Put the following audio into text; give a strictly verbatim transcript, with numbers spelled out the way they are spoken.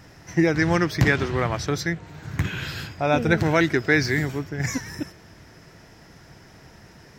Γιατί μόνο ο ψυχίατρος μπορεί να μας σώσει. Αλλά τον έχουμε βάλει και παίζει, οπότε...